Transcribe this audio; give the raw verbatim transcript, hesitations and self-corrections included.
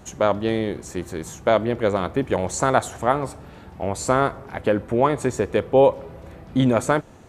super bien, c'est, c'est super bien présenté, puis on sent la souffrance, on sent à quel point, tu sais, c'était pas innocent.